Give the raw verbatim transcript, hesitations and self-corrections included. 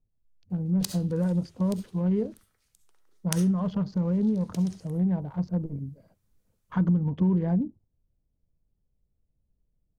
يعني مثلا بدأنا ستارت شوية، بعدين عشر ثواني أو خمس ثواني على حسب ال- حجم الموتور يعني.